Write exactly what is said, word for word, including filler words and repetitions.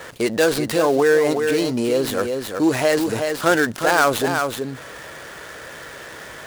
It doesn't tell where Aunt Jane is or who has the hundred thousand